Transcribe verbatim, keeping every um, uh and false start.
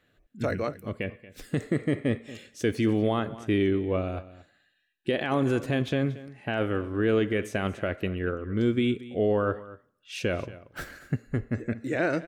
Sorry, go on. Okay. So if you want to uh, get Alan's attention, have a really good soundtrack in your movie or show. Yeah.